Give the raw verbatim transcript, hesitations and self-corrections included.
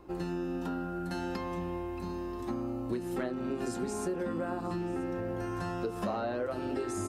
With friends we sit around the fire on this